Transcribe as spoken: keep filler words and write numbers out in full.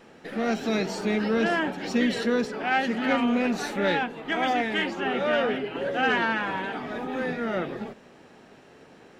Cross-eyed seamstress, seamstress, she couldn't menstruate. Give us a kiss there, Gary.